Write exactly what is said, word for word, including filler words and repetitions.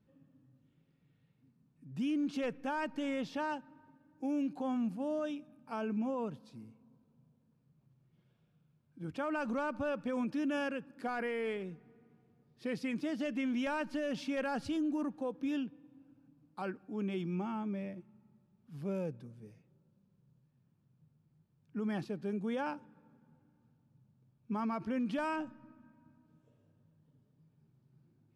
Din cetate ieșea un convoi al morții. Duceau la groapă pe un tânăr care se simțese din viață și era singur copil al unei mame văduve. Lumea se tânguia, mama plângea,